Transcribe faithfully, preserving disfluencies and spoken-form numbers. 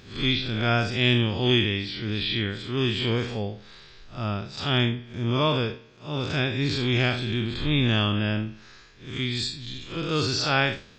Eastern God's annual holy days for this year. It's a really joyful uh, time, and with all the all the things that we have to do between now and then, if we just put those aside